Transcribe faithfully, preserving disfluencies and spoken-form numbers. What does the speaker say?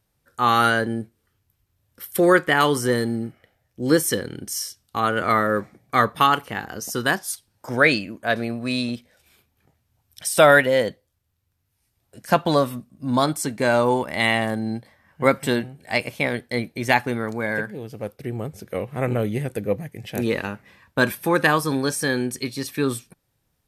on four thousand listens on our our podcast. So that's great. I mean, we started a couple of months ago, and we're up to, mm-hmm. I can't exactly remember where. I think it was about three months ago. I don't know. You have to go back and check. Yeah. But four thousand listens, it just feels